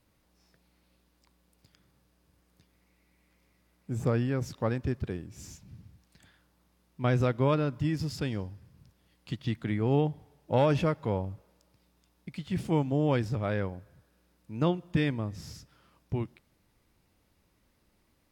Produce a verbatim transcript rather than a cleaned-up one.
Isaías quarenta e três. Mas agora diz o Senhor, que te criou, ó Jacó, e que te formou, ó Israel, não temas, porque